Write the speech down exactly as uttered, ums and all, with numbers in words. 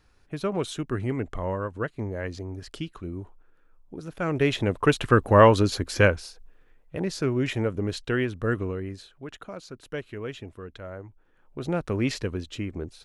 His almost superhuman power of recognizing this key clue was the foundation of Christopher Quarles' success, and his solution of the mysterious burglaries, which caused such speculation for a time, was not the least of his achievements.